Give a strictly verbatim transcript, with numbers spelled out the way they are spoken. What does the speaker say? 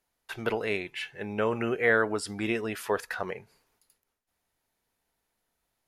middle age, and no new heir was immediately forthcoming.